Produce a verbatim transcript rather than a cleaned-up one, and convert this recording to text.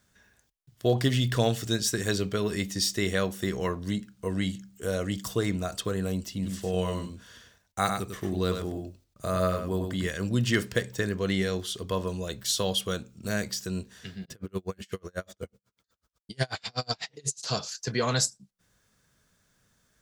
What gives you confidence that his ability to stay healthy or re, or re, uh, reclaim that twenty nineteen form at, at the, the pro level uh, will be it? And would you have picked anybody else above him? Like Sauce went next and mm-hmm. Thibodeau went shortly after. Yeah, uh, it's tough. To be honest,